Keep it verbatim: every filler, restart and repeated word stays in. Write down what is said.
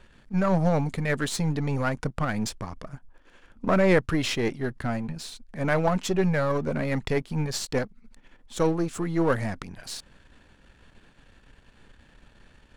No home can ever seem to me like the Pines, Papa. But I appreciate your kindness, and I want you to know that I am taking this step solely for your happiness.